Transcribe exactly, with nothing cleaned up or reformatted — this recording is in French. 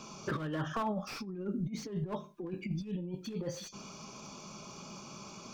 La Fachhochschule Düsseldorf pour étudier le métier d'assistant.